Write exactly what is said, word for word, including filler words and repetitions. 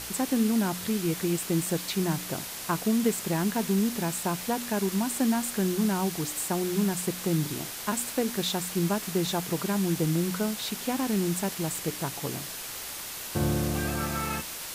Țată în luna aprilie că este însărcinată. Acum despre Anca Dumitra s-a aflat că ar urma să nască în luna august sau în luna septembrie, astfel că și-a schimbat deja programul de muncă și chiar a renunțat la spectacole.